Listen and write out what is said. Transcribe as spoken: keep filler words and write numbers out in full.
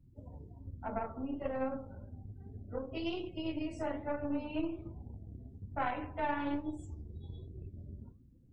अब अपनी तरफ रोटेट कीजिए सर्कल में फाइव टाइम्स।